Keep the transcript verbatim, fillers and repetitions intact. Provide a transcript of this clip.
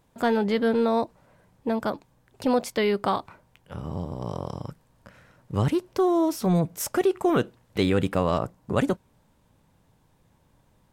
他の自分のなんか気持ちというか、あ割とその作り込むってよりかは割と